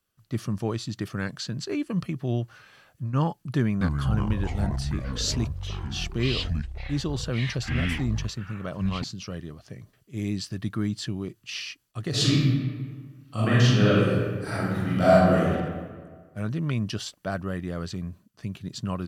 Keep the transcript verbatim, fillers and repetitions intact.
different voices, different accents, even people not doing that kind of mid-Atlantic slick spiel is also interesting. That's the interesting thing about unlicensed radio, I think, is the degree to which, I guess... I mentioned earlier how it can be bad radio. And I didn't mean just bad radio as in thinking it's not